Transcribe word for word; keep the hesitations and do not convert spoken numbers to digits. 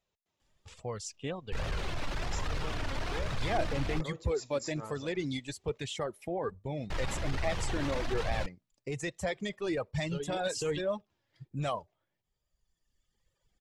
For skill degree. Yeah, and then you put, but then for Liddian, you just put the sharp four. Boom. It's an extra note you're adding. Is it technically a penta so you, so still? You, no.